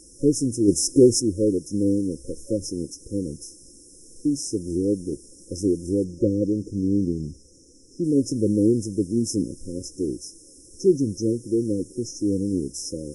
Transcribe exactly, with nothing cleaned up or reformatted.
Persons who had scarcely heard its name or professing its tenets. Priests absorbed it as they absorbed God in communion. He mentioned the names of the recent apostles. Children drank it in like Christianity itself.